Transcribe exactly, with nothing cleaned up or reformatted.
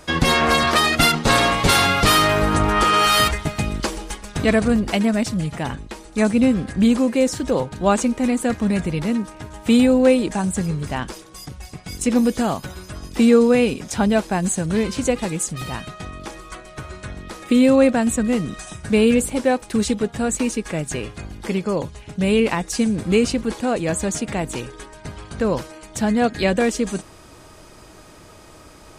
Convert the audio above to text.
여러분 안녕하십니까? 여기는 미국의 수도 워싱턴에서 보내드리는 브이오에이 방송입니다. 지금부터 브이오에이 저녁 방송을 시작하겠습니다. 브이오에이 방송은 매일 새벽 두 시부터 세 시까지, 그리고 매일 아침 네 시부터 여섯 시까지, 또 저녁 여덟 시부터